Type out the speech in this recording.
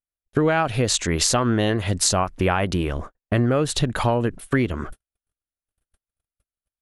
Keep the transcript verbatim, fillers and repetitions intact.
Throughout history, some men had sought the ideal, and most had called it freedom.